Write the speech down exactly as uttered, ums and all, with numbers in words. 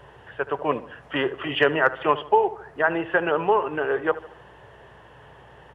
ستكون في في جامعة سيونس بو، يعني سنمر